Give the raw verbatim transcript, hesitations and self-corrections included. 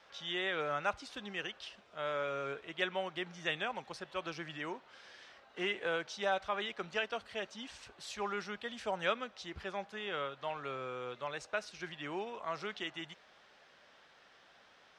qui est un artiste numérique, euh, également game designer, donc concepteur de jeux vidéo, et euh, qui a travaillé comme directeur créatif sur le jeu Californium, qui est présenté euh, dans, le, dans l'espace jeux vidéo, un jeu qui a été édité